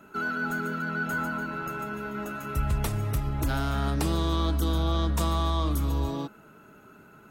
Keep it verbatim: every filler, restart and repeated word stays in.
那么多包容